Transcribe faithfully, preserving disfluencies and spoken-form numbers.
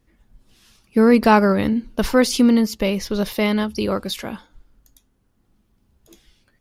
Yuri Gagarin, the first human in space, was a fan of the orchestra.